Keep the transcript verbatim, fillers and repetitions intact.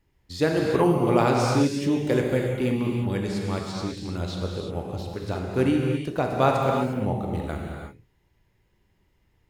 زینہٕ برونٛہہ مُلاحظہٕ سۭتۍ چھُ کلپرٹ ٹیمہِ مٲلِس ماجہِ سۭتۍ مُناسبت موقعس پٮ۪ٹھ زانٛکٲری تہٕ کتھ باتھ کرنُک موقعہٕ میلان۔